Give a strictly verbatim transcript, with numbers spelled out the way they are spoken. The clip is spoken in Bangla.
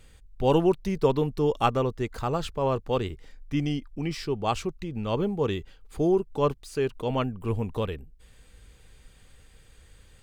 পরবর্তী তদন্ত আদালতে খালাস পাওয়ার পরে, তিনি উনিশশো বাষট্টির নভেম্বরে ফোর কর্পসের কমান্ড গ্রহণ করেন।